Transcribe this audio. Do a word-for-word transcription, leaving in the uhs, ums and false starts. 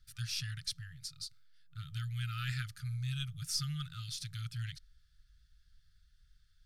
They're shared experiences. Uh, they're when I have committed with someone else to go through an experience